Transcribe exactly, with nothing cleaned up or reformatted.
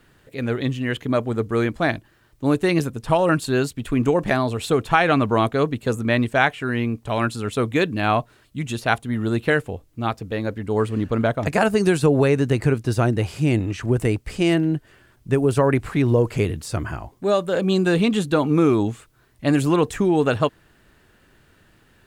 and the engineers came up with a brilliant plan. The only thing is that the tolerances between door panels are so tight on the Bronco because the manufacturing tolerances are so good now, you just have to be really careful not to bang up your doors when you put them back on. I got to think there's a way that they could have designed the hinge with a pin that was already pre-located somehow. Well, the, I mean, the hinges don't move, and there's a little tool that helps.